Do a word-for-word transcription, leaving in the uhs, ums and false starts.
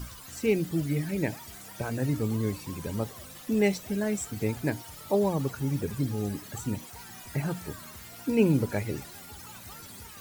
ꯁꯦꯟ ꯄꯨꯒꯦ ꯍꯥꯏꯅ ꯇꯥꯟꯅꯔꯤꯕ ꯃꯤꯑꯣꯏꯁꯤꯡꯒꯤꯗꯃꯛ ꯅꯦꯁꯅꯦꯂꯥꯏꯖ ꯕꯦꯡꯛꯅ ꯑꯋꯥꯕ ꯈꯪꯕꯤꯗꯕꯒꯤ ꯃꯑꯣꯡ ꯑꯁꯤꯅ ꯑꯩꯍꯥꯛꯄꯨ ꯅꯤꯡꯕ ꯀꯥꯏꯍꯜꯂꯤ꯫